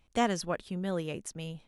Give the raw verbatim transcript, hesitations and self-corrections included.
That is what humiliates me.